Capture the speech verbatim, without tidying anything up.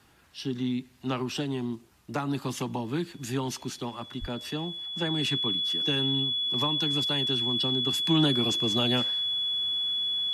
czyli naruszeniem danych osobowych w związku z tą aplikacją, zajmuje się policja. Ten wątek zostanie też włączony do wspólnego rozpoznania